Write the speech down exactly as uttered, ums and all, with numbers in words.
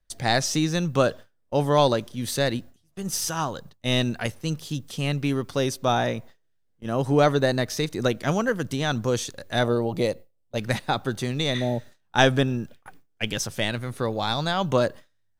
past season, but overall, like you said, he, he's been solid, and I think he can be replaced by, you know, whoever that next safety. Like, I wonder if a Deion Bush ever will get like that opportunity. I know I've been, I guess, a fan of him for a while now, but